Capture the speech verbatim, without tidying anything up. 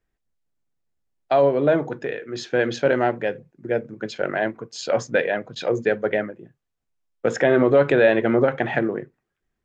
اه والله ما كنت مش فا... مش فارق معايا بجد بجد، ما كنتش فارق معايا، ما كنتش قصدي يعني، ما كنتش قصدي ابقى جامد يعني. بس كان الموضوع كده يعني، كان الموضوع كان حلو يعني.